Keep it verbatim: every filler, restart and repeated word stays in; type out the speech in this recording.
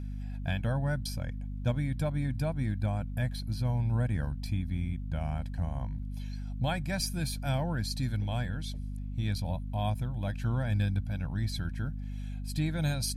and our website, w w w dot x zone radio t v dot com. My guest this hour is Stephen Myers. He is an author, lecturer, and independent researcher. Stephen has